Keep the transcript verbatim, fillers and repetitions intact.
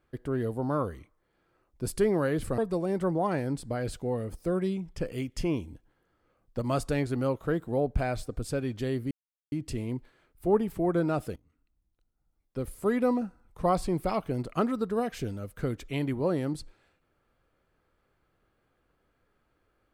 victory over Murray. The Stingrays from the Landrum Lions by a score of thirty to eighteen. The Mustangs of Mill Creek rolled past the Pacetti J V team forty-four to nothing. The Freedom Crossing Falcons, under the direction of Coach Andy Williams,